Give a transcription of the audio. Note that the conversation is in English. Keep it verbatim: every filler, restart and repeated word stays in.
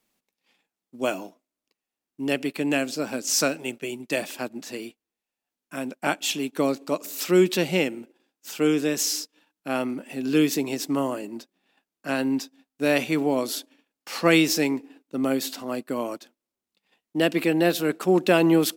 Well, Nebuchadnezzar had certainly been deaf, hadn't he? And actually God got through to him through this um, losing his mind. And there he was, praising the Most High God. Nebuchadnezzar called Daniel's